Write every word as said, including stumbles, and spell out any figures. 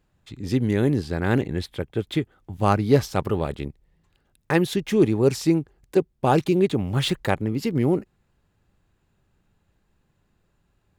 ز میٲنۍ زنانہٕ انسٹرکٹر چھ واریاہ صبر واجیٚنۍ۔ امہ سۭتۍ چھ ریورسنگ تہٕ پارکنگٕچ مشق کرنہٕ وز میون